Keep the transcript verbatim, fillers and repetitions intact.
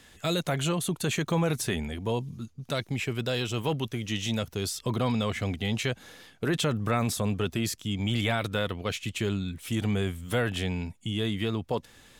ale także o sukcesie komercyjnych, bo tak mi się wydaje, że w obu tych dziedzinach to jest ogromne osiągnięcie. Richard Branson, brytyjski miliarder, właściciel firmy Virgin i jej wielu pod...